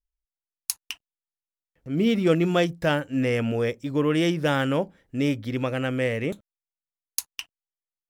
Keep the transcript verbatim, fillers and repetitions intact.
Mirioni maita na ĩmwe igũrũ rĩa ithano nĩ ngiri magana merĩ.